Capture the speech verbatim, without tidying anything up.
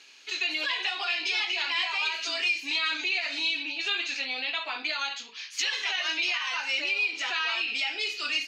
Vitu zenye unaenda kuambia watu, niambie mimi hizo vitu zenye unaenda kuambia watu. Sio nitakwambia aje, nini nitakwambia? Mimi stories